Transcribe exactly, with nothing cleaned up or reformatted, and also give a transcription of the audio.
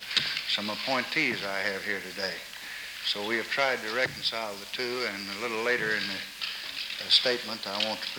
some appointees I have here today. So we have tried to reconcile the two, and a little later in the uh, statement I want to